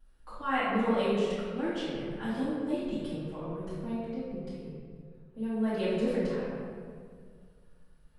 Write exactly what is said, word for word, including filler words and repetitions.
Quiet, middle aged clergyman, a young lady came forward with frank dignity. A young lady of a different type.